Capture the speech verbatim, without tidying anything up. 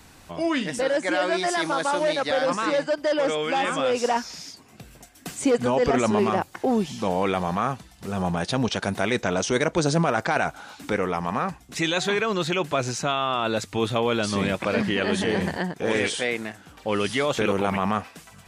Uy, pero es si es donde la mamá, bueno, pero si es donde los, la suegra. Si es donde no, pero la, la suegra. Mamá. Uy. No, la mamá. La mamá echa mucha cantaleta. La suegra pues hace mala cara, pero la mamá... Si es la suegra, uno se lo pases a la esposa o a la novia sí. para que ella lo lleve. Es pena. O lo lleva o se pero lo come. La mamá.